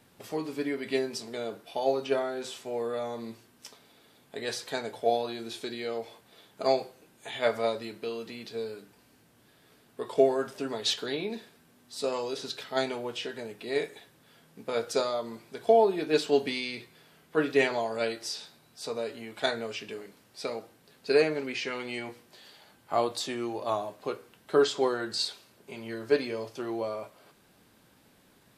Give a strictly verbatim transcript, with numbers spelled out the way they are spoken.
Before the video begins, I'm going to apologize for, um, I guess, kind of the quality of this video. I don't have uh, the ability to record through my screen, so this is kind of what you're going to get. But um, the quality of this will be pretty damn alright, so that you kind of know what you're doing. So today I'm going to be showing you how to uh, put curse words in your video through uh,